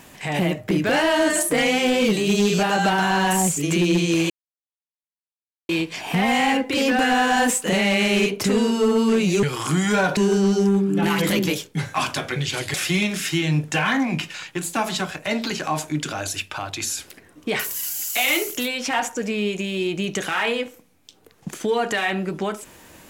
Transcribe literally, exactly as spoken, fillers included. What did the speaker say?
Happy Birthday, lieber Basti. Happy Birthday to you. Gerührt. Nachträglich. Ach, da bin ich ja. Vielen, vielen Dank. Jetzt darf ich auch endlich auf Ü dreißig Partys. Ja, endlich hast du die, die, die drei vor deinem Geburtstag